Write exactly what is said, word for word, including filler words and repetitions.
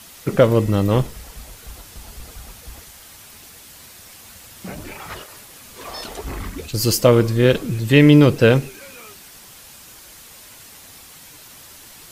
Rurka wodna, no. Jeszcze zostały dwie, dwie minuty.